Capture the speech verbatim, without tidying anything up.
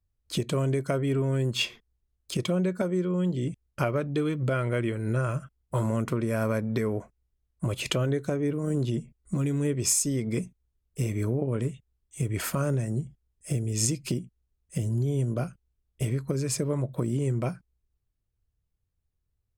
kitondeka birungi. Kitondeka birungi abaddewo ebbanga lyonna omuntu ly'abaddewo. Mu kitondeka birungi mulimu ebisiige, ebiwoole, ebifaananyi, emiziki, ennyimba, ebikozesebwa mu kuyimba,